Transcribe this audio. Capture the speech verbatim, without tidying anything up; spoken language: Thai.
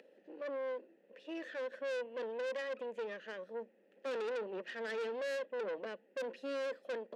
มันพี่คะคือมันไม่ได้จริงๆอะค่ะคือตอนนี้หนูมีภาระเยอะมากหนูแบบเป็นพี่คน